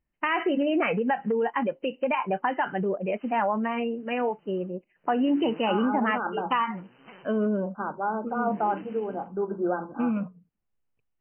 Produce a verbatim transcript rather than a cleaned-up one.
ถ้าซีรีส์ไหนที่แบบดูแล้วอ่ะเดี๋ยวปิดก็ได้เดี๋ยวค่อยกลับมาดูเดี๋ยวแสดงว่าไม่ไม่โอเคเลยพอยิ่งแก่ๆยิ่งสมาธิสั้นเออถามว่าเก้าตอนที่ดูเนี่ยดูไปกี่วันอ่ะ